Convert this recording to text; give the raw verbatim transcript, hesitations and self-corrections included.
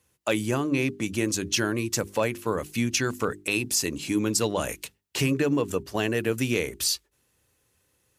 A young ape begins a journey to fight for a future for apes and humans alike. Kingdom of the Planet of the Apes.